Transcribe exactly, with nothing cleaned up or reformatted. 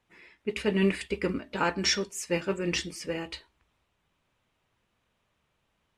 Mit vernünftigem Datenschutz wäre wünschenswert.